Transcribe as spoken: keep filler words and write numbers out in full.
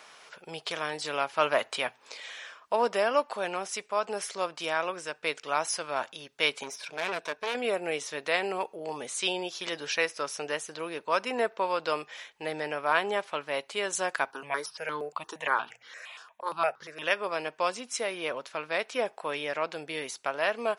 Michelangela Falvetija. Ovo delo, koje nosi podnaslov Dijalog za pet glasova i pet instrumenata, premijerno izvedeno u Mesini hiljadu šeststo osamdeset druge. godine povodom naimenovanja Falvetija za kapelmajstora u katedrali. Ova privilegovana pozicija je od Falvetija, koji je rodom bio iz Palerma,